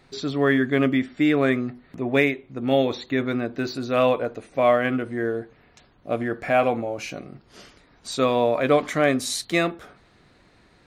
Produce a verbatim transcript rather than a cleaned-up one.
This is where you're going to be feeling the weight the most, given that this is out at the far end of your of your paddle motion. So I don't try and skimp